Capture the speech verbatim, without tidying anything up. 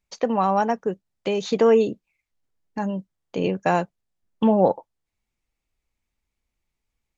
しても合わなくって、ひどい、なんていうか、も